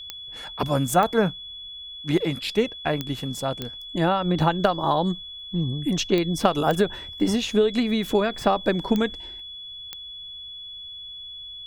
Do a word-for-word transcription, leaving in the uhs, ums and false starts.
Aber ein Sattel, wie entsteht eigentlich ein Sattel? Ja, mit Hand am Arm mhm. entsteht ein Sattel. Also das ist wirklich, wie vorher gesagt, beim Kummet,